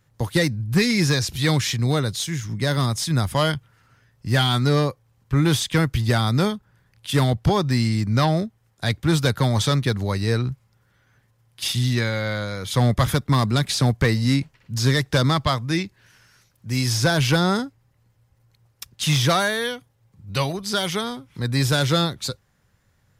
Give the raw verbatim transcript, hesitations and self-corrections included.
pour qu'il y ait des espions chinois là-dessus, je vous garantis une affaire, il y en a plus qu'un, puis il y en a qui n'ont pas des noms avec plus de consonnes que de voyelles, qui euh, sont parfaitement blancs, qui sont payés directement par des, des agents qui gèrent d'autres agents, mais des agents